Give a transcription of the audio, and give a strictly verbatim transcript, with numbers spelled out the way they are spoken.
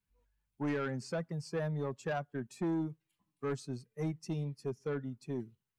We are in Second Samuel chapter two, verses eighteen to thirty-two.